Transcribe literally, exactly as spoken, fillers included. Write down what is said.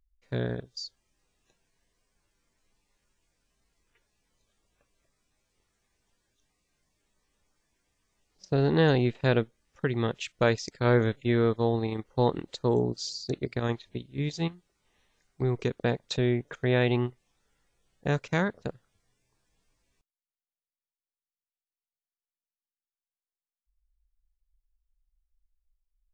curves. So that now you've had a pretty much basic overview of all the important tools that you're going to be using, we'll get back to creating our character.